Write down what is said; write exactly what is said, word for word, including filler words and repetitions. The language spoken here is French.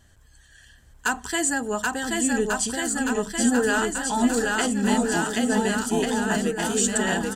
Après avoir après perdu avoir, le titre, après avoir Imola en elle-même, elle-même, avec Richter.